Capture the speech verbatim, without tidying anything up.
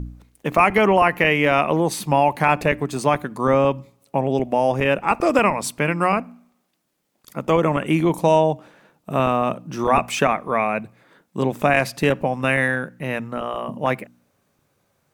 If I go to like a, uh, a little small Keitech, which is like a grub on a little ball head, I throw that on a spinning rod. I throw it on an Eagle Claw uh, drop shot rod, little fast tip on there, and uh, like